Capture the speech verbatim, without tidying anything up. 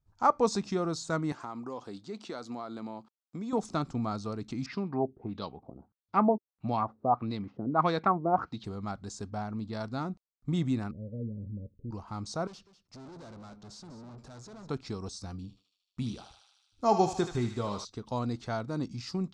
عباس کیارستمی همراه یکی از معلما میافتن تو مزاره که ایشون رو پیدا بکنه، اما موفق نمیشن. نهایتا وقتی که به مدرسه برمیگردن میبینن آقای احمدپور و همسرش جلو در مدرسه منتظرن تا کیارستمی بیاد. ناگفته پیداست که قانع کردن ایشون